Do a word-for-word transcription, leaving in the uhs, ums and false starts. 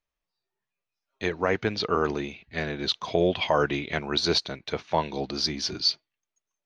It ripens early and it is cold hardy and resistant to fungal diseases.